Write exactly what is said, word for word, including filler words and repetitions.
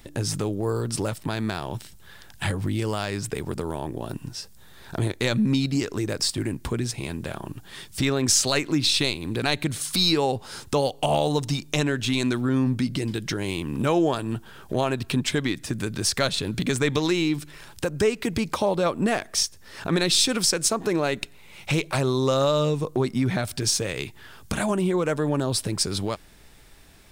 As the words left my mouth, I realized they were the wrong ones. I mean, immediately that student put his hand down, feeling slightly shamed, and I could feel the, all of the energy in the room begin to drain. No one wanted to contribute to the discussion because they believed that they could be called out next. I mean, I should have said something like, hey, I love what you have to say, but I want to hear what everyone else thinks as well.